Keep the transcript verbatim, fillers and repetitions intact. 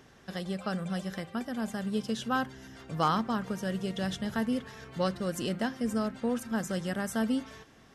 کانون‌های خدمت رضوی کشور و برگزاری جشن قدیر با توزیع ده هزار پرس غذای رضوی